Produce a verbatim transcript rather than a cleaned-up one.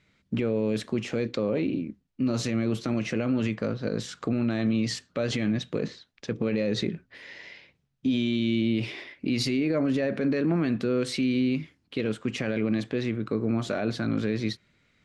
Yo escucho de todo y no sé, me gusta mucho la música, o sea, es como una de mis pasiones, pues, se podría decir. Y, y sí, digamos, ya depende del momento si quiero escuchar algo en específico como salsa, no sé si